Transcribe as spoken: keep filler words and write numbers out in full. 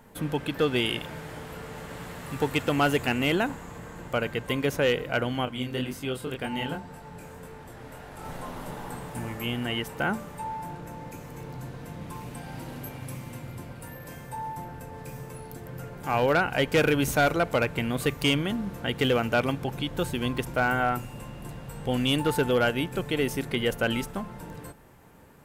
Un poquito de un poquito más de canela para que tenga ese aroma bien delicioso de canela. Muy bien, ahí está. Ahora hay que revisarla para que no se quemen. Hay que levantarla un poquito. Si ven que está poniéndose doradito, quiere decir que ya está listo.